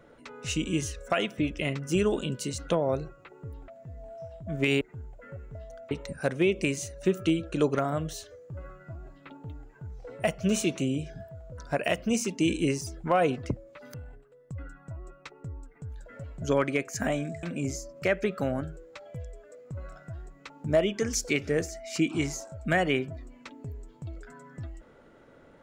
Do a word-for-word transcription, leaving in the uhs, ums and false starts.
She is five feet and zero inches tall. Weight. Her weight is fifty kilograms. Ethnicity. Her ethnicity is white. Zodiac sign is Capricorn. Marital status, she is married.